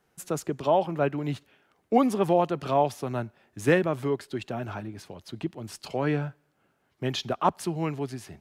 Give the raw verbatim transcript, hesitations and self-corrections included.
das gebrauchen, weil du nicht unsere Worte brauchst, sondern selber wirkst durch dein heiliges Wort. So gib uns Treue, Menschen da abzuholen, wo sie sind.